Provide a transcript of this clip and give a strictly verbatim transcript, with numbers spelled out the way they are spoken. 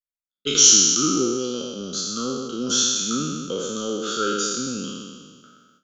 Ik soe doe no tongersdeitejûn of no freedtejûn.